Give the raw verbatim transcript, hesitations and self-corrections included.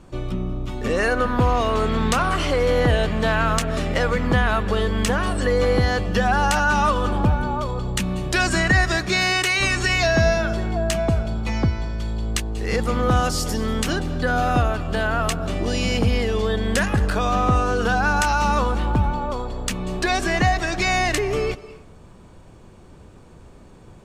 And I'm all in my head now. Every night when I lay down, does it ever get easier? If I'm lost in the dark now, will you hear when I call out? Does it ever get easier?